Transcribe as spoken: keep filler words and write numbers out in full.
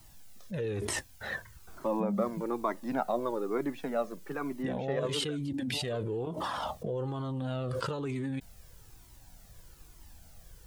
Evet. Vallahi ben bunu bak yine anlamadım. Böyle bir şey yazdım. Plami diye ya bir şey yazdım. O şey da. gibi bir şey abi o. Ormanın kralı gibi bir